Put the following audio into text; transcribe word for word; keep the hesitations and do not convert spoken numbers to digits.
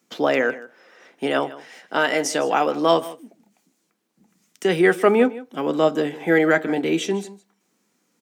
player, you know. Uh, and so I would love to hear from you. I would love to hear any recommendations.